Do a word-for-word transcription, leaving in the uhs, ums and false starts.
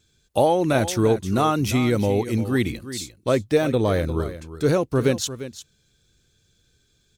All natural, non-G M O ingredients, like dandelion root, to help prevent